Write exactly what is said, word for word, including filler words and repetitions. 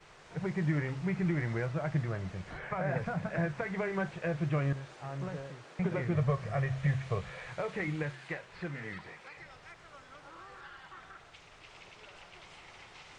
If we can do it in, we can do it in Wales. I can do anything. Fabulous. uh, thank you very much uh, for joining us. And uh, good luck with the book, and it's beautiful. Okay, let's get some music.